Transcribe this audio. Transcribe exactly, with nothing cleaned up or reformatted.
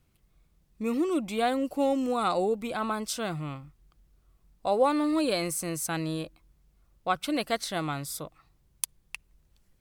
Mehunu dua nkɔn mu a ɔwɔ bi amankyerɛ ho. Ɔwɔ no ho yɛ nsensaneɛ. Wɔatwe ne kɛkyerɛma nso.